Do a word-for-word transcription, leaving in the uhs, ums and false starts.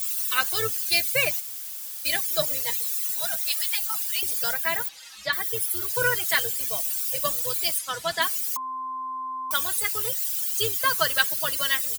आगुरु केबे विरक्त होई नाही मोर एमिते एक फ्रिज दरकार जहाँकि सुरखुरे चलुथिबो एवं मोते सर्वदा समस्या को चिंता करबा को पड़िबो नाही।